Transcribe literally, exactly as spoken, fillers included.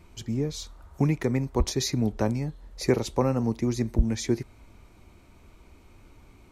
Les vies únicament pot ser simultània si responen a motius d'impugnació diferents.